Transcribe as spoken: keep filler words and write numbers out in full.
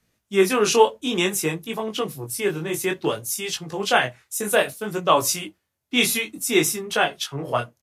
也就是说，一年前地方政府借的那些短期城投债，现在纷纷到期，必须借新债偿还。